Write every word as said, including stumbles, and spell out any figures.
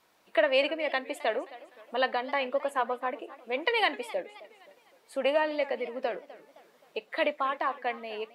ఇక్కడ వేదిక మీద కనిపిస్తాడు, మళ్ళీ గంట ఇంకొక సభ కాడికి వెంటనే కనిపిస్తాడు, సుడిగాలి లెక్క తిరుగుతాడు, ఎక్కడి పాట అక్కడనే